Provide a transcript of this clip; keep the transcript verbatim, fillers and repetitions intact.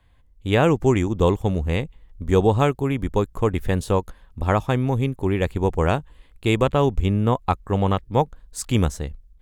ইয়াৰ উপৰিও দলসমূহে ব্যৱহাৰ কৰি বিপক্ষৰ ডিফেন্সক ভাৰসাম্যহীন কৰি ৰাখিব পৰা কেইবাটাও ভিন্ন আক্ৰমণাত্মক স্কীম আছে।